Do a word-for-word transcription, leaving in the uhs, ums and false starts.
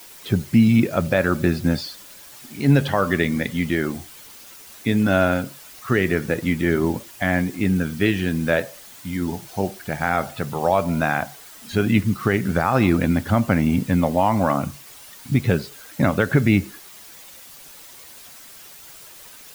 to be a better business in the targeting that you do, in the creative that you do, and in the vision that you hope to have to broaden that so that you can create value in the company in the long run? Because, you know, there could be